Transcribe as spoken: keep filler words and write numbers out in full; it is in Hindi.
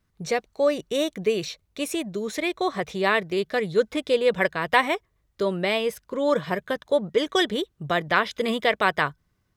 जब कोई एक देश किसी दूसरे को हथियार देकर युद्ध के लिए भड़काता है तो मैं इस क्रूर हरकत को बिल्कुल भी बर्दाश्त नहीं कर पाता।